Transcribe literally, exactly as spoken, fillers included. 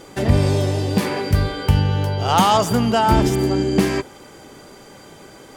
Als de dag straks